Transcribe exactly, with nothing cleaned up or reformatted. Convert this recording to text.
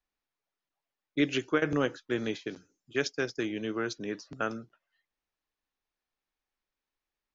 It required no explanation, just as the universe needs none.